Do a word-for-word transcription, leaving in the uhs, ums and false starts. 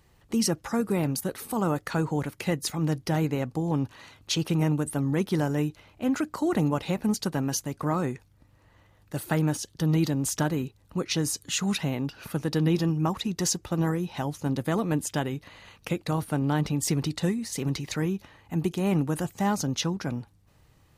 These are programs that follow a cohort of kids from the day they're born, checking in with them regularly and recording what happens to them as they grow. The famous Dunedin Study, which is shorthand for the Dunedin Multidisciplinary Health and Development Study, kicked off in nineteen seventy-two seventy-three and began with a thousand children.